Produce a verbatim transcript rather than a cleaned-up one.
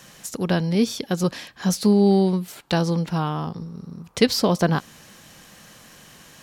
oder nicht? Also hast du da so ein paar Tipps so aus deiner